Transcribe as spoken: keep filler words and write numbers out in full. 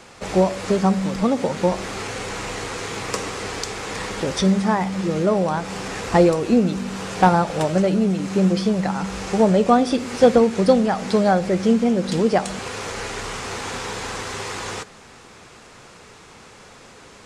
锅，非常普通的火锅，有青菜，有肉丸，还有玉米。当然，我们的玉米并不性感，不过没关系，这都不重要，重要的是今天的主角。